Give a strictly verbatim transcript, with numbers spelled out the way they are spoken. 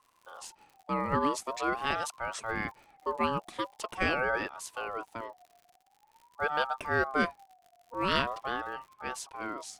Yes, there are areas that do have a sorcerer who bring a particular atmosphere with them. Remember Kerber? Wild manner, I suppose.